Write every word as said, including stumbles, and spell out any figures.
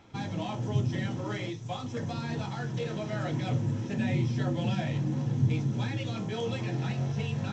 An off-road jamboree sponsored by the Heartbeat of America, Today's Chevrolet. He's planning on building a nineteen